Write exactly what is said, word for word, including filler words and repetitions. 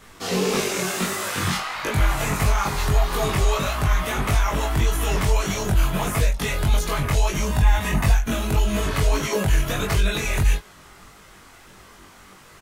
The mountain climb, walk on water. I got power, feel so royal. One second, I'ma strike for you. Diamond platinum, no more for you. That adrenaline.